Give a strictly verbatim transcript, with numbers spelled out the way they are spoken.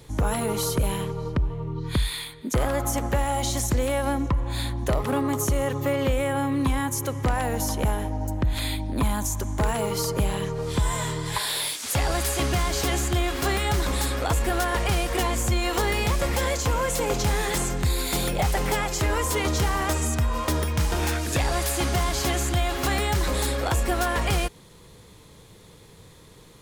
Боюсь я делать тебя счастливым, добрым и терпеливым. Не отступаюсь я, не отступаюсь я. Делать тебя счастливым, ласково и красиво. Я так хочу сейчас, я так хочу сейчас. Делать тебя счастливым, ласково и